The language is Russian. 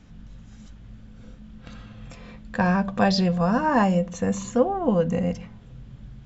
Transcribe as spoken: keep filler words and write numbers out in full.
как поживается сударь